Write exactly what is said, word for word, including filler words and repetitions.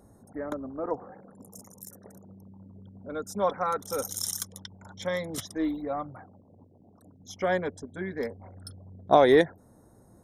down in the middle. And it's not hard to change the um, strainer to do that. Oh yeah?